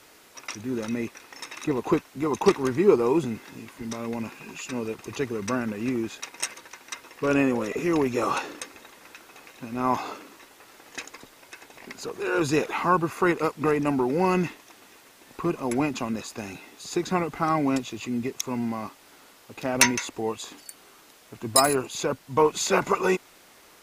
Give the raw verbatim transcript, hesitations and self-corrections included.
to do that. I may give a quick give a quick review of those, and if anybody want to just know the particular brand I use. But anyway, here we go. And now, so there's it. Harbor Freight upgrade number one. Put a winch on this thing. six hundred pound winch that you can get from uh, Academy Sports. You have to buy your sep boat separately.